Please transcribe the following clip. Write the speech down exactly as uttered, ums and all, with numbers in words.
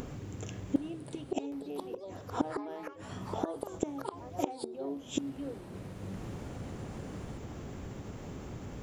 Olympic Angelina, Herman Hochstedt, and Yoshi Yu.